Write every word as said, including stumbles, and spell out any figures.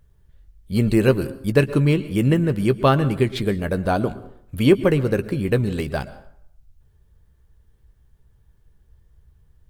இன்றிரவு இதற்குமேல் என்னென்ன வியப்பான நிகழ்ச்சிகள் நடந்தாலும் வியப்படைவதற்கு இடமில்லைதான்.